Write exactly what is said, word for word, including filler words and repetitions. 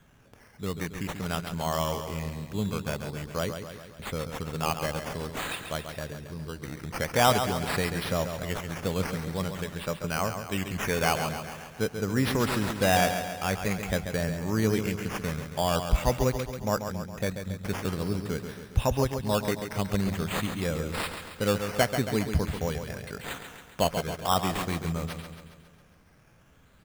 There will be a piece coming out tomorrow in Bloomberg, I believe, right? So sort of an op-ed of sorts by Ted in Bloomberg that you can check out if you want to save yourself. I guess if you're still listening, you want to save yourself an hour, but you can share that one. The, the resources that I think have been really interesting are public market, Ted just sort of alluded to it, public market companies or C E Os that are effectively portfolio managers. Buffett is obviously the most